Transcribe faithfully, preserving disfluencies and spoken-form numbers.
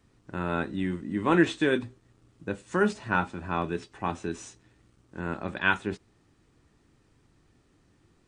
uh, you've, you've understood the first half of how this process uh, of Atheros